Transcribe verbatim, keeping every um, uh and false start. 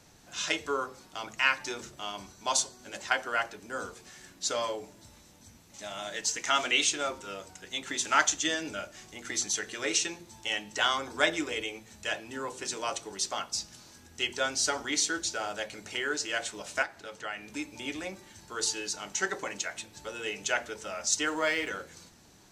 hyperactive um, muscle and that hyperactive nerve. So uh, it's the combination of the, the increase in oxygen, the increase in circulation, and down-regulating that neurophysiological response. They've done some research uh, that compares the actual effect of dry needling versus um, trigger point injections, whether they inject with a steroid or